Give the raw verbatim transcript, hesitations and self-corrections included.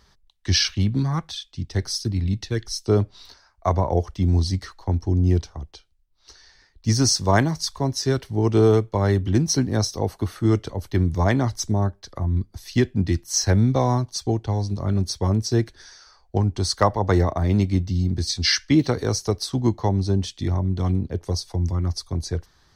geschrieben hat, die Texte, die Liedtexte, aber auch die Musik komponiert hat. Dieses Weihnachtskonzert wurde bei Blinzeln erst aufgeführt auf dem Weihnachtsmarkt am vierten Dezember zweitausendeinundzwanzig. Und es gab aber ja einige, die ein bisschen später erst dazugekommen sind. Die haben dann etwas vom Weihnachtskonzert